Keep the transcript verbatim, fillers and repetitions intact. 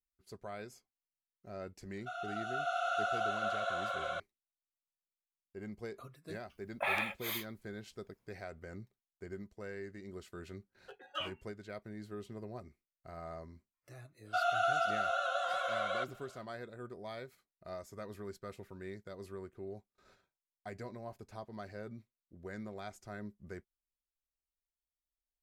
surprise uh, to me for the evening. They played the one Japanese version. They didn't play. Oh, did they? Yeah, they didn't. They didn't play the unfinished that they had been. They didn't play the English version. They played the Japanese version of the one. Um, that is fantastic. Yeah, uh, that was the first time I had heard it live. Uh, so that was really special for me. That was really cool. I don't know off the top of my head when the last time they